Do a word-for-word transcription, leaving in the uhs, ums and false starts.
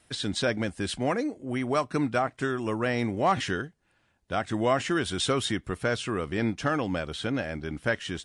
In segment this morning, we welcome Doctor Lorraine Washer. Doctor Washer is Associate Professor of Internal Medicine and Infectious